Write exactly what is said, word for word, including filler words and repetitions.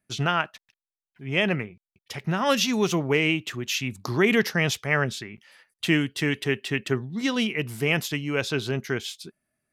was not the enemy. Technology was a way to achieve greater transparency, to to to to to really advance the U S's interests